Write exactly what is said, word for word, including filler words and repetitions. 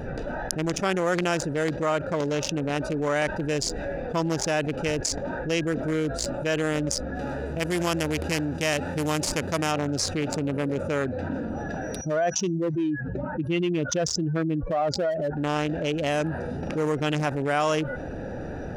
And we're trying to organize a very broad coalition of anti-war activists, homeless advocates, labor groups, veterans, everyone that we can get who wants to come out on the streets on November third. Our action will be beginning at Justin Herman Plaza at nine a.m., where we're going to have a rally.